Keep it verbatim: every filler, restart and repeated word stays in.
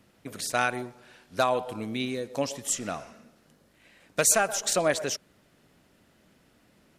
aniversário da autonomia constitucional. Passados que são estas